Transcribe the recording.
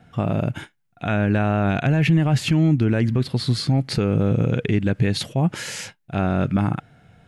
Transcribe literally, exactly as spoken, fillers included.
euh, à, la, à la génération de la Xbox trois cent soixante euh, et de la P S trois, euh, bah,